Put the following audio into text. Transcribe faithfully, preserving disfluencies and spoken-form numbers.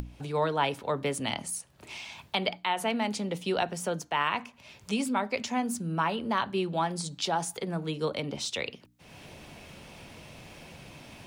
of your life or business. And as I mentioned a few episodes back, these market trends might not be ones just in the legal industry.